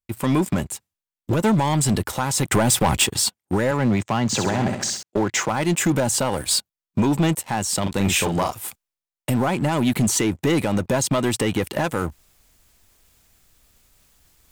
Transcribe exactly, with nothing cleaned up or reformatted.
for movement. Whether mom's into classic dress watches, rare and refined ceramics, or tried and true bestsellers, Movement has something she'll love. And right now you can save big on the best Mother's Day gift ever